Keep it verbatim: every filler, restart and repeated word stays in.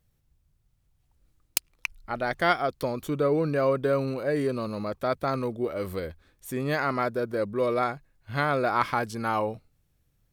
Aɖaka etɔ̃ tu ɖe wo nɔewo ɖe ŋu eye nɔnɔmetata nogo eve si nye amadede blɔ la hã le axadzi na wo.